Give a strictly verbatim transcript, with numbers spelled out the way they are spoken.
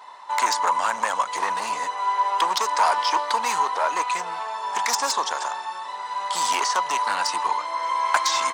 कि इस ब्रह्मांड में हम अकेले नहीं हैं, तो मुझे ताज्जुब तो नहीं होता, लेकिन फिर किसने सोचा था कि ये सब देखना नसीब होगा। अच्छी